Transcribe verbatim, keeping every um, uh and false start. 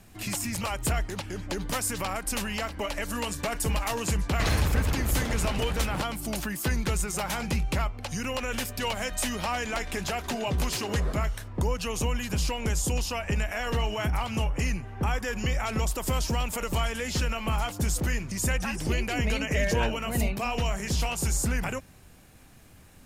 He sees my attack, impressive, I had to react, but everyone's back to my arrows impact. Fifteen fingers, I'm more than a handful, three fingers is a handicap. You don't wanna lift your head too high like Kenjaku, I push your wig back. Gojo's only the strongest sorcerer in an era where I'm not in. I'd admit I lost the first round for the violation, I'ma have to spin. He said he'd win, I ain't gonna age well when I'm full power, his chance is slim. I don't